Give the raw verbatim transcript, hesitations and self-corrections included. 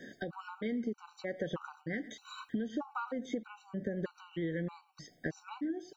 abonaments i targetes o carnets no són vàlids si presenten deterioraments, esmenes